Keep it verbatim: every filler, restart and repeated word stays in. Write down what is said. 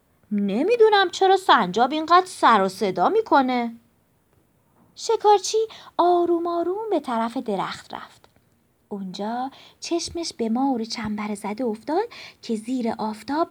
نمیدونم چرا سنجاب اینقدر سر و صدا میکنه. شکارچی آروم آروم به طرف درخت رفت. اونجا چشمش به مار چنبره زده افتاد که زیر آفتاب